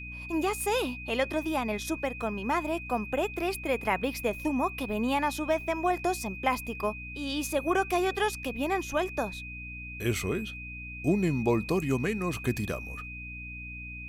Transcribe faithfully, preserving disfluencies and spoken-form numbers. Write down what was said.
Ya sé, el otro día en el súper con mi madre compré tres Tetrabricks de zumo que venían a su vez envueltos en plástico y seguro que hay otros que vienen sueltos. Eso es, un envoltorio menos que tiramos.